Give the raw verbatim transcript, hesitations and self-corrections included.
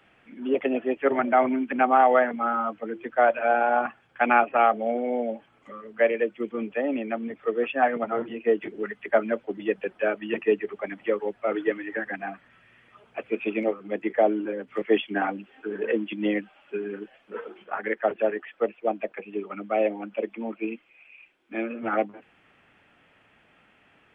Biyya keenya keessa hundaa'uun hundi namaa waa'ee poolitikaadhaa kanaasaa moo garee lachuutu hin ta'in namni profeshinaalii mana hojii kee jiru walitti qabne akkuma biyya adda addaa biyya kee jiru kana biyya Awurooppaa biyya Ameerikaa kana Association of Medical Professionals, Engineers, Agricultural Experts wanta akkasii jiru kana baay'ee wanta arginuu fi